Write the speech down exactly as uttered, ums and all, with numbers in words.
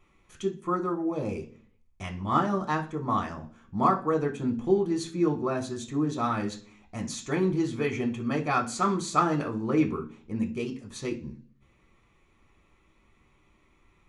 drifted further away, and mile after mile, Mark Retherton pulled his field glasses to his eyes and strained his vision to make out some sign of labor in the gait of Satan.